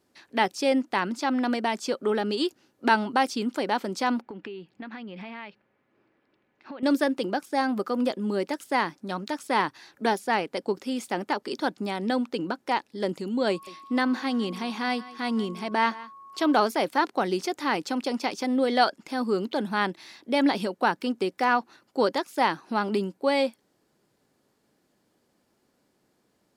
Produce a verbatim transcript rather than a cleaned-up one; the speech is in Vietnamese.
đạt trên tám trăm năm mươi ba triệu đô la Mỹ, bằng ba mươi chín phẩy ba phần trăm cùng kỳ năm hai nghìn không trăm hai mươi hai. Hội Nông dân tỉnh Bắc Giang vừa công nhận mười tác giả, nhóm tác giả đoạt giải tại cuộc thi sáng tạo kỹ thuật nhà nông tỉnh Bắc Kạn lần thứ mười năm hai nghìn không trăm hai mươi hai đến hai nghìn không trăm hai mươi ba. Trong đó giải pháp quản lý chất thải trong trang trại chăn nuôi lợn theo hướng tuần hoàn đem lại hiệu quả kinh tế cao của tác giả Hoàng Đình Quê